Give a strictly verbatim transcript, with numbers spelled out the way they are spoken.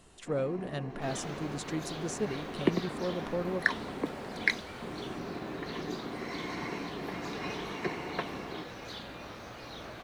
road and passing through the streets of the city came before the portal of...